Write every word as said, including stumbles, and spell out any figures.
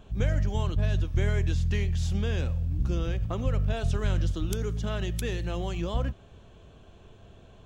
Marijuana has a very distinct smell, okay? I'm gonna pass around just a little tiny bit, and I want you all to